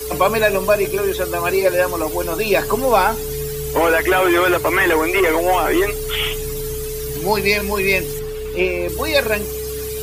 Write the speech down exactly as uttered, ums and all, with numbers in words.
Pamela Lombardi y Claudio Santamaría le damos los buenos días. ¿Cómo va? Hola Claudio, hola Pamela, buen día, ¿cómo va? ¿Bien? Muy bien, muy bien. Eh, voy a arrancar